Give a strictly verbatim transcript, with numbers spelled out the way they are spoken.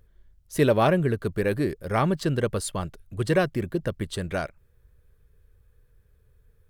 சில வாரங்களுக்குப் பிறகு, ராமச்சந்திர பஸ்வாந்த் குஜராத்திற்கு தப்பிச் சென்றார்.